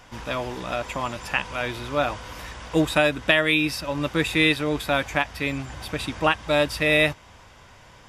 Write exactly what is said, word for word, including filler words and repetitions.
they'll uh, try and attack those as well. Also the berries on the bushes are also attracting especially blackbirds here.